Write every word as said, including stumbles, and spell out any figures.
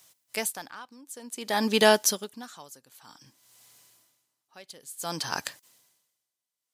Gestern Abend sind sie dann wieder zurück nach Hause gefahren. Heute ist Sonntag.